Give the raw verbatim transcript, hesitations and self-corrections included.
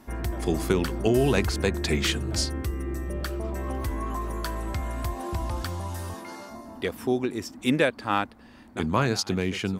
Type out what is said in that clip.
fulfilled all expectations. Der Vogel ist in der Tat, in my estimation,